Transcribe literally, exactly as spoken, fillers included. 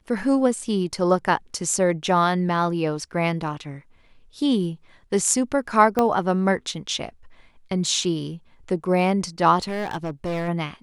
For who was he to look up to Sir John Malyoe's granddaughter? He, the supercargo of a merchant ship, and she, the granddaughter of a baronet.